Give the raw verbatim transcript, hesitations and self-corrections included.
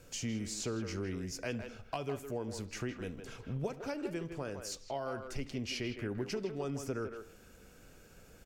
to surgeries and other forms of treatment. What kind of implants are taking shape here? Which are the ones that are